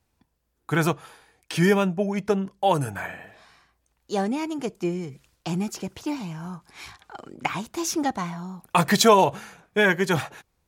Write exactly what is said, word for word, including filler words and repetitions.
그래서 기회만 보고 있던 어느 날, 연애하는 것도 에너지가 필요해요. 나이 탓인가 봐요. 아, 그쵸. 예, 그죠.